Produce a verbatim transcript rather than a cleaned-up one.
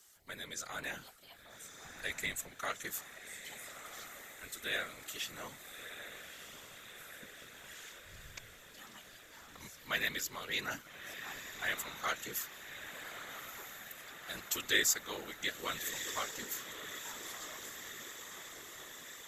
My name is Anya. I came from Kharkiv, and today I'm in Chisinau. My name is Marina. I am from Kharkiv, and two days ago we went from Kharkiv.